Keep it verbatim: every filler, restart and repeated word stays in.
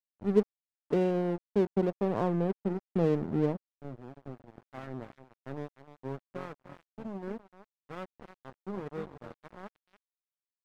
gidip e, şey, telefon almaya çalışmayın diye. Hı hı hı. Aynen. Hani